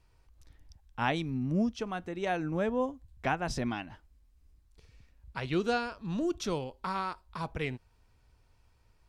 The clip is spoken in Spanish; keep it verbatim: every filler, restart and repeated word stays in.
Hay mucho material nuevo cada semana. Ayuda mucho a aprender.